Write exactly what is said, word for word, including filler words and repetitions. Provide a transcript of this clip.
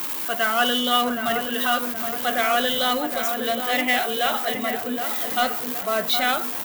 फ़तआलल्लाहुल molecule हक़, फ़तआलल्लाहु, बस बुलंदतर है अल्लाह, अल मलिकुल हक़, बादशाह